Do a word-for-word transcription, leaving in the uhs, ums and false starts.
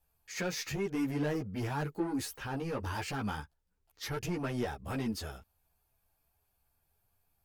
षष्ठी देवीलाई बिहारको स्थानीय भाषामा छठी मैया भनिन्छ।